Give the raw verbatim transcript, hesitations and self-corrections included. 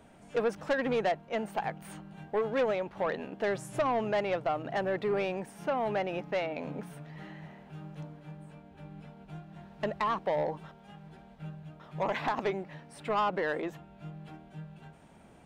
It was clear to me that insects were really important. There's so many of them, and they're doing so many things. An apple, or having strawberries.